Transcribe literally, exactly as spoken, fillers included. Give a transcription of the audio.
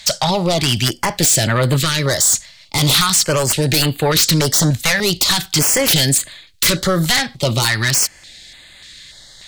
already the epicenter of the virus, and hospitals were being forced to make some very tough decisions to prevent the virus